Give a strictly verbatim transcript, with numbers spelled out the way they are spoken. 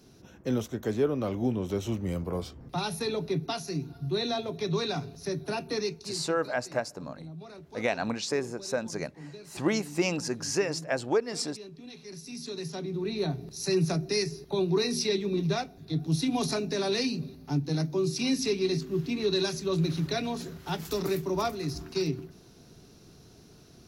en los que cayeron algunos de sus miembros. Pase lo que pase, duela lo que duela, se trate de... To serve as testimony. Again, I'm going to say this sentence again. Three things exist as witnesses. Un ejercicio de sabiduría, sensatez, congruencia y humildad que pusimos ante la ley, ante la conciencia y el escrutinio de las y los mexicanos, actos reprobables que...